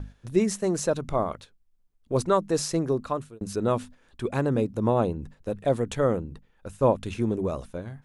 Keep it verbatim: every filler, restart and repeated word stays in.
These things set apart, was not this single confidence enough to animate the mind that ever turned a thought to human welfare?